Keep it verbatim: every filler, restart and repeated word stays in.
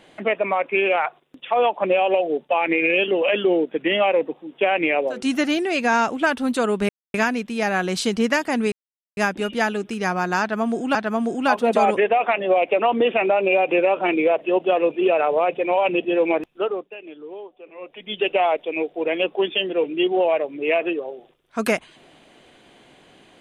ဘယ်တမထေးက၆ယောက်၇ယောက်လောက်ကိုပါနေတယ်လို့အဲ့လိုသတင်းကတော့တခုကြားနေရပါဘူးဒီသတင်းတွေကဦးလှထွန်းကျော်တို့ဘယ်ကနေသိရတာလဲရှင်ဒေသခံတွေကပြောပြလို့သိတာပါလားဒါမှမဟုတ်ဦးလှဒါမှမဟုတ်ဦးလှထွန်းကျော်တို့ဒေသခံတွေကကျွန်တော်မေးဆန္ဒနေရဒေသခံတွေကပြောပြလို့သိရတာပါကျွန်တော်ကနေပြည်တော်မှာလွတ်တော့တက်နေလို့ကျွန်တော်တိတိကျကျကျွန်တော်ကိုယ်တိုင်လည်းကွင်းရှင်းပြီးတော့နေဖို့ကတော့မရသေးပါဘူးဟုတ်ကဲ့